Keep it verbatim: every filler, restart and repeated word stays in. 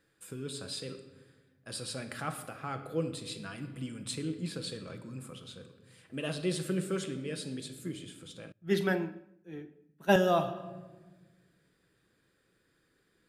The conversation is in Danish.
føde sig selv. Altså så en kraft, der har grund til sin egen bliven til i sig selv og ikke uden for sig selv. Men altså det er selvfølgelig fødsel i mere sådan metafysisk forstand. Hvis man øh, breder